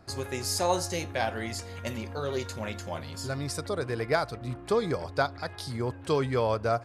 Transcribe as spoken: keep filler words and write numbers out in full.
with these solid-state batteries in the early twenty twenties. L'amministratore delegato di Toyota, Akio Toyoda,